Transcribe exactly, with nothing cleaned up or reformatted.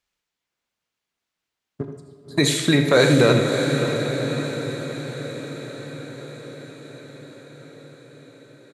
Nicht viel verändern.